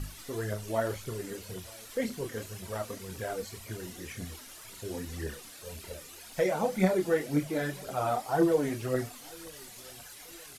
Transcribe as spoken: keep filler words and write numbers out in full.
So we have Wire Story here says, Facebook has been grappling with data security issues for years. Okay. Hey, I hope you had a great weekend. Uh, I really enjoyed